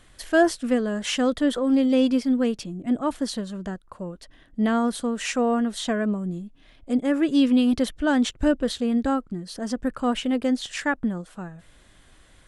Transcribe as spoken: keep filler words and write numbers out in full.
The first villa shelters only ladies-in-waiting and officers of that court, now so shorn of ceremony, and every evening it is plunged purposely in darkness as a precaution against shrapnel fire.